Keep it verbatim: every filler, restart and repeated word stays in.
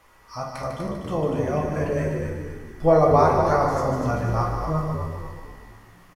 Ha tradotto le opere "Può la barca affondare l'acqua?